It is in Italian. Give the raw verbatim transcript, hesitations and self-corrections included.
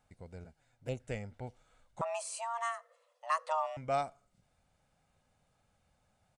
del, del tempo commissiona la tomba